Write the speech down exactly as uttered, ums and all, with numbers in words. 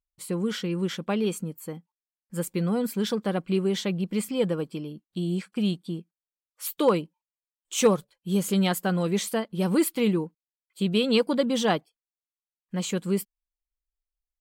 все выше и выше по лестнице. За спиной он слышал торопливые шаги преследователей и их крики. «Стой! Черт! Если не остановишься, я выстрелю! Тебе некуда бежать!» Насчет выстрела